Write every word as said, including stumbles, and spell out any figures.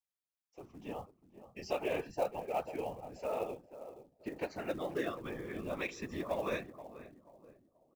Ça faut le dire. Et ça vérifie sa température. Et ça, euh, personne ne l'a demandé, hein, mais le mec s'est dit, en vrai,